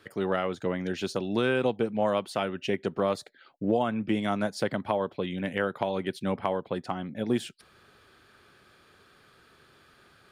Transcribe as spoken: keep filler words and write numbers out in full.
exactly where I was going. There's just a little bit more upside with Jake DeBrusk. One, being on that second power play unit. Erik Haula gets no power play time, at least